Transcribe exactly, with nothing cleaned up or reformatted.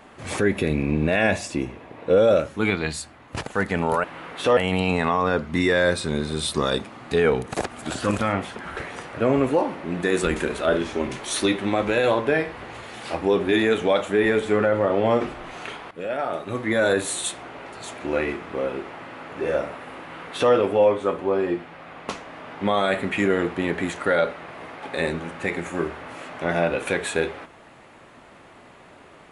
Freaking nasty. Ugh. Look at this. Freaking ra raining and all that B S, and it's just like, ew. Sometimes I don't want to vlog on days like this. I just want to sleep in my bed all day, upload videos, watch videos, do whatever I want. Yeah, I hope you guys, it's late, but yeah. Sorry the vlog's up late. My computer being a piece of crap and taking for, I had to fix it.